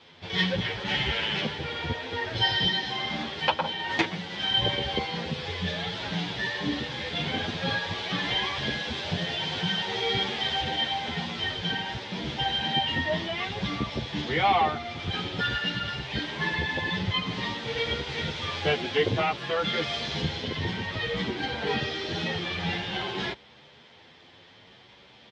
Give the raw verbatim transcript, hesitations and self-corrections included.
We are. At the Big Top Circus.